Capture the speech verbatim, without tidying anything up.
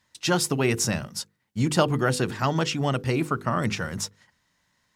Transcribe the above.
Just the way it sounds. You tell Progressive how much you want to pay for car insurance,